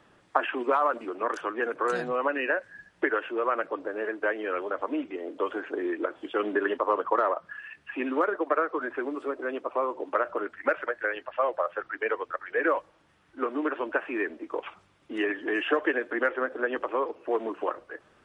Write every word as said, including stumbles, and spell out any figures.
ayudaban, digo, no resolvían el problema sí. de ninguna manera, pero ayudaban a contener el daño de alguna familia. Entonces eh, la situación del año pasado mejoraba. Si en lugar de comparar con el segundo semestre del año pasado, comparás con el primer semestre del año pasado para hacer primero contra primero, los números son casi idénticos. Y el, el shock en el primer semestre del año pasado fue muy fuerte.